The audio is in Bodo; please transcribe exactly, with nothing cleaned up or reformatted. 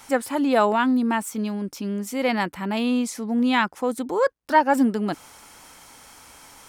बिजाबसालियाव आंनि मासिनि उनथिं जिरायना थानाय सुबुंनि आखुआव जोबोद रागा जोंदोंमोन।